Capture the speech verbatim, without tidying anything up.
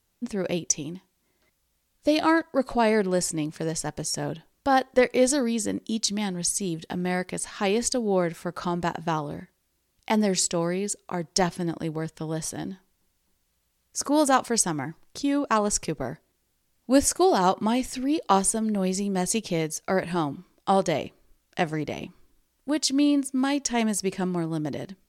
through eighteen. They aren't required listening for this episode, but there is a reason each man received America's highest award for combat valor, and their stories are definitely worth the listen. School's out for summer. Cue Alice Cooper. With school out, my three awesome, noisy, messy kids are at home all day, every day, which means my time has become more limited.